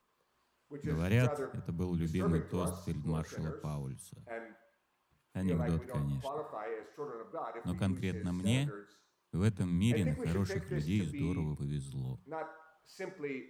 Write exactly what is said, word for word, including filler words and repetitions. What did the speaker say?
Говорят, это был любимый тост фельдмаршала Паульса. Анекдот, конечно. Но конкретно мне в этом мире на хороших людей здорово повезло.